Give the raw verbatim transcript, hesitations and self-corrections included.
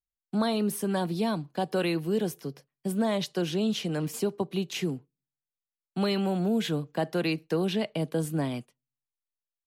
Моим сыновьям, которые вырастут, зная, что женщинам все по плечу. Моему мужу, который тоже это знает.